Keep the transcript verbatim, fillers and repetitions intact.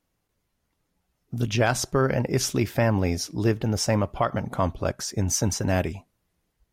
The Jasper and Isley families lived in the same apartment complex in Cincinnati.